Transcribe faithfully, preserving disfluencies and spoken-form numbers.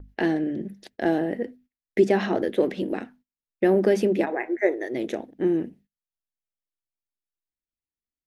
嗯呃比较好的作品吧，人物个性比较完整的那种。嗯